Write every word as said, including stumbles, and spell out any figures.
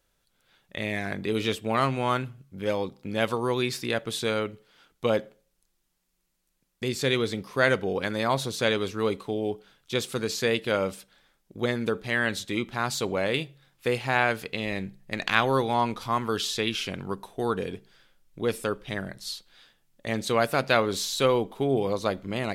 And it was just one-on-one. They'll never release the episode, but they said it was incredible. And they also said it was really cool just for the sake of when their parents do pass away, they have an, an hour-long conversation recorded with their parents. And so I thought that was so cool. I was like, man, I